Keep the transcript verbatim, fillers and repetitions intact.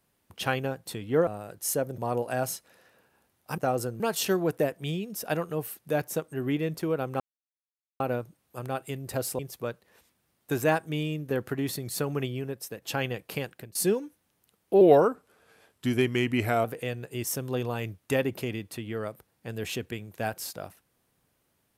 China to Europe. Uh, seventh Model S. I'm not sure what that means. I don't know if that's something to read into it. I'm not, not a I'm not in Tesla, but does that mean they're producing so many units that China can't consume? Or do they maybe have an assembly line dedicated to Europe and they're shipping that stuff?